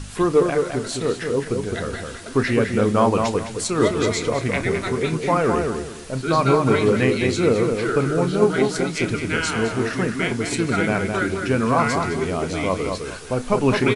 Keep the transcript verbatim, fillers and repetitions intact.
Further active search opened to her, for she had no knowledge that served as a starting point for inquiry, and not only her innate reserve, but a more noble sensitiveness made her shrink from assuming an attitude of generosity in the eyes of others by publishing